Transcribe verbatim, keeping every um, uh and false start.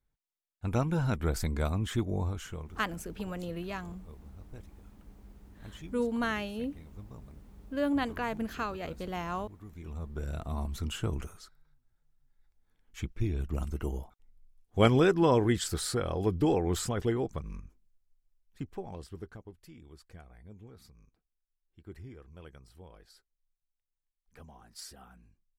And under her dressing gown she wore her shoulders. อ่านหนังสือพิมพ์วันนี้หรือยังรู้ไหมเรื่องนั้นกลายเป็นข่าวใหญ่ไปแล้ว would reveal her bare arms and shoulders. She peered round the door. When Laidlaw reached the cell, the door was slightly open. He paused with the cup of tea he was carrying and listened. He could hear Milligan's voice. Come on, son.